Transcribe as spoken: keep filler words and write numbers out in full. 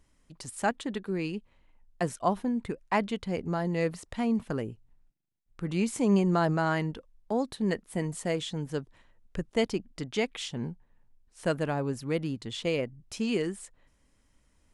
to such a degree as often to agitate my nerves painfully, producing in my mind alternate sensations of pathetic dejection, so that I was ready to shed tears,